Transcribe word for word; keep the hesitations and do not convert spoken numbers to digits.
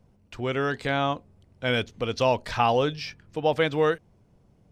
Twitter account, and it's but it's all college football fans. Where